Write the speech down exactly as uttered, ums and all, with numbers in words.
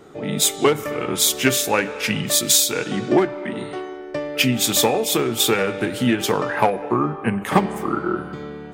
He's with us just like Jesus said he would be. Jesus also said that he is our helper and comforter.